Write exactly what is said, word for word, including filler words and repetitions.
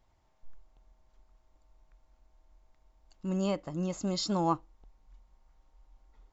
мне это не смешно